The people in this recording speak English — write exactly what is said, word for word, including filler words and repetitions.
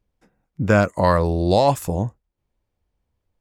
that are lawful